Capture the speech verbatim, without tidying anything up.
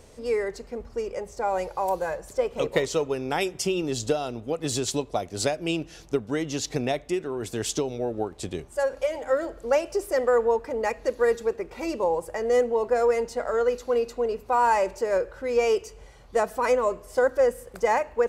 year to complete installing all the stay cables. Okay, so when nineteen is done, what does this look like? Does that mean the bridge is connected, or is there still more work to do? So in early, late December, we'll connect the bridge with the cables, and then we'll go into early twenty twenty-five to create the final surface deck with